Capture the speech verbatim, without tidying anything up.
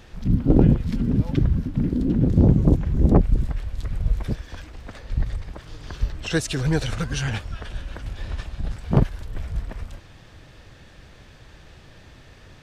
шесть километров пробежали.